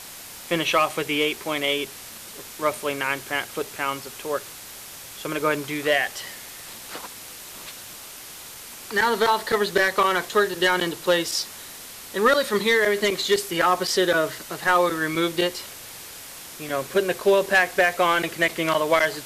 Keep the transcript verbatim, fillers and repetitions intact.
finish off with the eight point eight, roughly nine foot-pounds of torque. So I'm going to go ahead and do that. Now the valve cover's back on. I've torqued it down into place. And really from here everything's just the opposite of, of how we removed it. You know, putting the coil pack back on and connecting all the wires.